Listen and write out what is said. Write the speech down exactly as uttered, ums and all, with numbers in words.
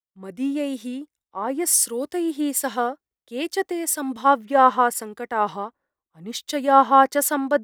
मदीयैः आयस्रोतैः सह के च ते सम्भाव्याः सङ्कटाः, अनिश्चयाः च सम्बध्याः?